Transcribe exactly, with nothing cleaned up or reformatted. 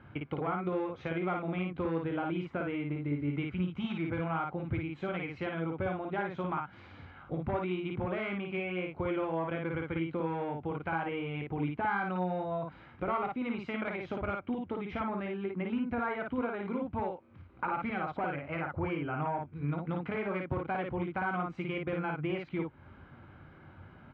detto, quando si arriva al momento della lista dei, dei, dei definitivi per una competizione che sia europea o mondiale, insomma un po' di, di polemiche, quello avrebbe preferito portare Politano, però alla fine mi sembra che soprattutto, diciamo, nel, nell'intelaiatura del gruppo alla fine la squadra era quella, no? Non, non credo che portare Politano anziché Bernardeschi